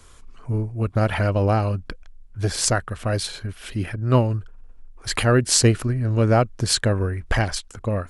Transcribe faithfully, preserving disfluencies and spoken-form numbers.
who would not have allowed this sacrifice if he had known, was carried safely and without discovery past the garth.